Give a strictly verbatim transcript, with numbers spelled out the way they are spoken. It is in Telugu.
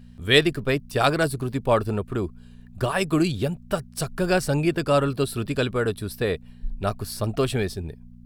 వేదికపై త్యాగరాజ కృతి పాడుతున్నప్పుడు గాయకుడు ఎంత చక్కగా సంగీతకారులతో శృతి కలిపాడో చూస్తే నాకు సంతోషమేసింది.